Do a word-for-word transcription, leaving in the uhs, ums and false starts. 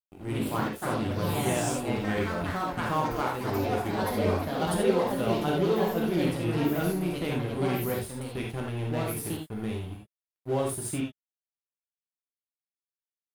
really find it funny when it's skipping over. You can't platform what we want to do. I'll tell you what, Phil, I will not agree with you. The only thing that really risked becoming a negative for me was the sequel.